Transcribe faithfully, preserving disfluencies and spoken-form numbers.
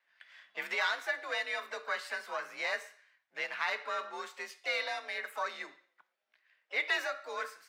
If the answer to any of the questions was yes, then HyperBoost is tailor-made for you. It is a course